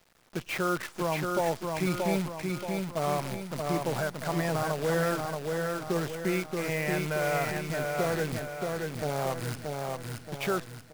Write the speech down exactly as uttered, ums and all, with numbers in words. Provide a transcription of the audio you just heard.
the church from the church false from teaching, false teaching. Um, some um, people have come in unaware, unaware, so to speak, and, uh, and, and started, and started um, um, the church